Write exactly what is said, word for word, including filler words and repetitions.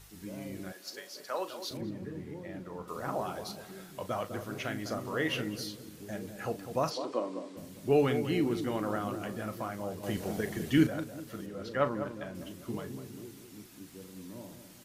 the United States intelligence community and or her allies about different Chinese operations and helped bust them. Guo Wenyi was going around identifying all the people that could do that for the U S government and who might